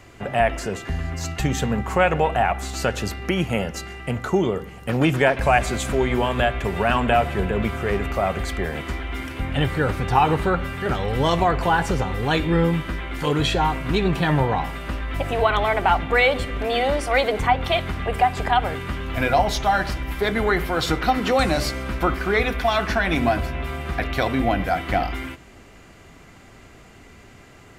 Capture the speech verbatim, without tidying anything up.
access to some incredible apps such as Behance and Cooler, and we've got classes for you on that to round out your Adobe Creative Cloud experience. And if you're a photographer, you're going to love our classes on Lightroom, Photoshop, and even Camera Raw. If you want to learn about Bridge, Muse, or even Typekit, we've got you covered. And it all starts February first, so come join us for Creative Cloud Training Month at Kelby one dot com.